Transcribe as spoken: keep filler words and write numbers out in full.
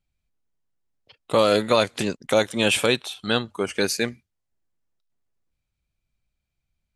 Qual é, qual é que tinha- qual é que tinhas feito mesmo? Que eu esqueci-me.